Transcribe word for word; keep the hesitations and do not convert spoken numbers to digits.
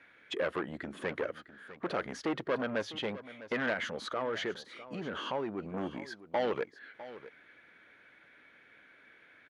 effort you can think of. We're talking State Department messaging, international scholarships, even Hollywood movies, all of it.